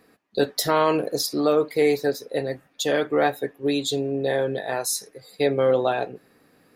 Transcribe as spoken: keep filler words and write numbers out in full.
The town is located in a geographic region known as Himmerland.